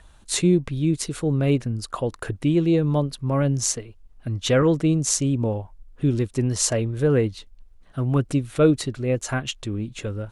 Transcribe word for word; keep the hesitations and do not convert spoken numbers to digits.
two beautiful maidens called Cordelia Montmorency and Geraldine Seymour, who lived in the same village and were devotedly attached to each other.